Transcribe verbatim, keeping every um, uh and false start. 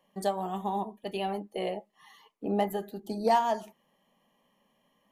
mangiavano praticamente in mezzo a tutti gli altri.